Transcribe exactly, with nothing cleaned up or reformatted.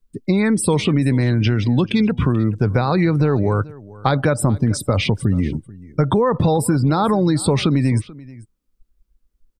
and social media managers looking to prove the value of their work, I've got something special for you. Agorapulse is not only social media